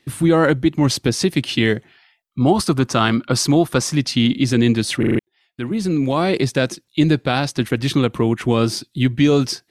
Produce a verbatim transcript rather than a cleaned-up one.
If we are a bit more specific here, most of the time, a small facility is an industry. The reason why is that in the past, the traditional approach was you build